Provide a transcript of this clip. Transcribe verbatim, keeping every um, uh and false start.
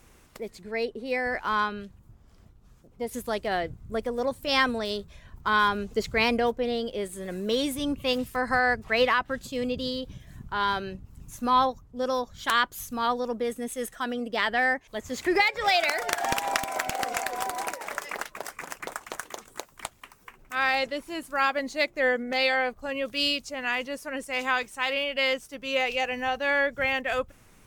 It's great here. Um, this is like a like a little family. Um, this grand opening is an amazing thing for her. Great opportunity. Um, small little shops, small little businesses coming together. Let's just congratulate her. Hi, this is Robin Schick, the mayor of Colonial Beach, and I just want to say how exciting it is to be at yet another grand opening